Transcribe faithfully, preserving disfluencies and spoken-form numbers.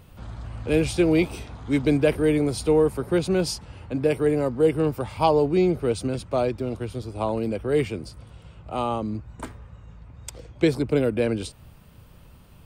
An interesting week. We've been decorating the store for Christmas and decorating our break room for Halloween Christmas by doing Christmas with Halloween decorations. Um, basically putting our damages